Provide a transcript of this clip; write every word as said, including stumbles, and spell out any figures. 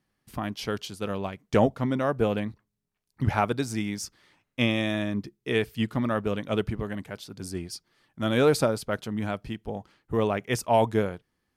find churches that are like, don't come into our building. You have a disease. And if you come in our building, other people are going to catch the disease. And on the other side of the spectrum, you have people who are like, it's all good.